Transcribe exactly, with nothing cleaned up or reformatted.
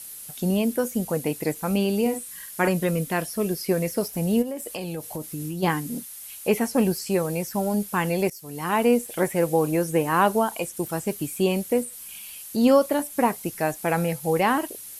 quinientas cincuenta y tres familias para implementar soluciones sostenibles en lo cotidiano. Esas soluciones son paneles solares, reservorios de agua, estufas eficientes y otras prácticas para mejorar